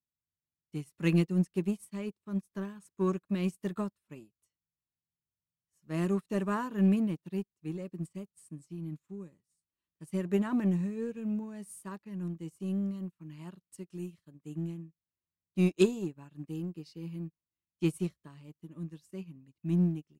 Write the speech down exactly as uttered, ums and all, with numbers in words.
Das bringt uns Gewissheit von Straßburg, Meister Gottfried. Wer auf der wahren Minne tritt, will eben setzen seinen Fuß, dass er benamen hören muss, sagen und singen von herzeglichen Dingen, die eh waren den geschehen, die sich da hätten untersehen mit minniglich